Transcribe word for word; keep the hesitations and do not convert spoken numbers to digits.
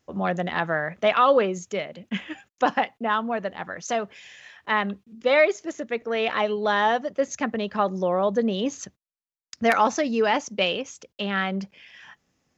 more than ever. They always did, but now more than ever. So um, very specifically, I love this company called Laurel Denise. They're also U S based, and